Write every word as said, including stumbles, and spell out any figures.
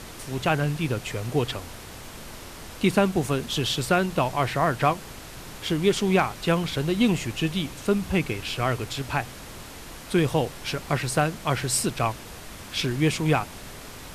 伏迦南地的全过程。第三部分是十三到二十二章，是约书亚将神的应许之地分配给十二个支派。最后是二十三、二十四章，是约书亚